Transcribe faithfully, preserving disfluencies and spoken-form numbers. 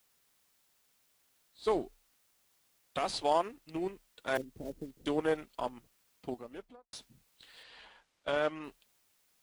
So, das waren nun ein paar Funktionen am Programmierplatz. Ähm,